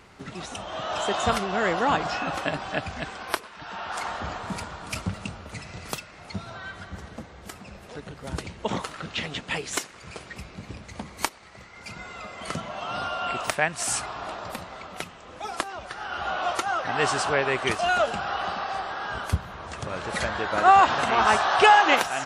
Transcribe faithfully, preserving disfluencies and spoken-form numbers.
You've said something very right. It's a good rally. Oh, good change of pace. Good defence. And this is where they're good. Well defended by the Japanese. Oh my goodness! And